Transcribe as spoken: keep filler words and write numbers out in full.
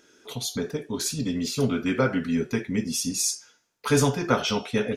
transmettait aussi l'émission de débat Bibliothèque Médicis, présentée par Jean-Pierre